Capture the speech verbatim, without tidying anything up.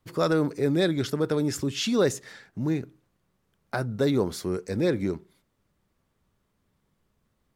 вкладываем энергию, чтобы этого не случилось, мы отдаем свою энергию